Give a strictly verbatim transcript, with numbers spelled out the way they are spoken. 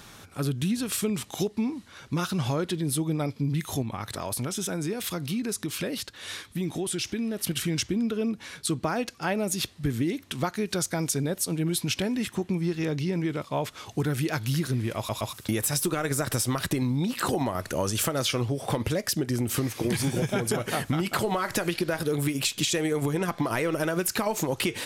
Also diese fünf Gruppen machen heute den sogenannten Mikromarkt aus. Und das ist ein sehr fragiles Geflecht, wie ein großes Spinnennetz mit vielen Spinnen drin. Sobald einer sich bewegt, wackelt das ganze Netz und wir müssen ständig gucken, wie reagieren wir darauf oder wie agieren wir auch. auch, auch. Jetzt hast du gerade gesagt, das macht den Mikromarkt aus. Ich fand das schon hochkomplex mit diesen fünf großen Gruppen und so. Mikromarkt habe ich gedacht, irgendwie, ich stelle mich irgendwo hin, habe ein Ei und einer will es kaufen. Okay,